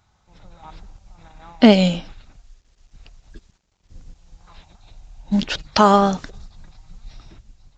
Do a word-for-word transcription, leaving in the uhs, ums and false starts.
별로 안 비싸잖아요. 네. 어, 좋다.